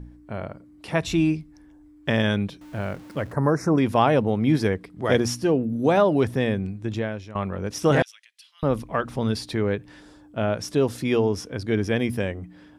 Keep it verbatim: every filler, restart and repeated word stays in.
uh, catchy and uh, like commercially viable music right. that is still well within the jazz genre, that still yeah. has like a ton of artfulness to it, uh, still feels as good as anything.